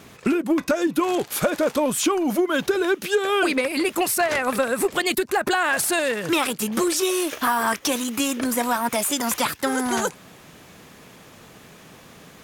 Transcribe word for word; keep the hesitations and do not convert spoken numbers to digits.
Les bouteilles d'eau, faites attention où vous mettez les pieds. Oui, mais les conserves, vous prenez toute la place. Mais arrêtez de bouger. Oh, quelle idée de nous avoir entassés dans ce carton.